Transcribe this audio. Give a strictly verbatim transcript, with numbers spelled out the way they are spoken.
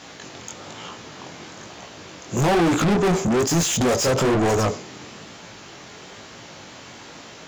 Новые клипы две тысячи двадцатого года.